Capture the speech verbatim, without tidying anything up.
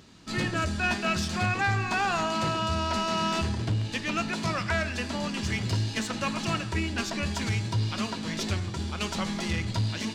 If you're looking for an early morning treat, get some double jointed peanuts good to eat. I don't waste them, I know tummy ache.